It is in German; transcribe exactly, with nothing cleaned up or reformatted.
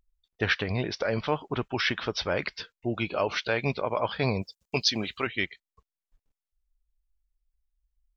Der Stängel ist einfach oder buschig verzweigt, bogig aufsteigend, aber auch hängend und ziemlich brüchig.